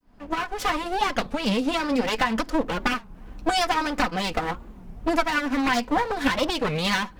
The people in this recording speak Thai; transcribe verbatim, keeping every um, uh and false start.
ว่าผู้ชายเหี้ยกับผู้หญิงเหี้ยมันอยู่ด้วยกันก็ถูกแล้วปะมึงจะเอามันกลับมาอีกเหรอมึงจะไปเอาทำไมกูว่ามึงหาได้ดีกว่านี้นะ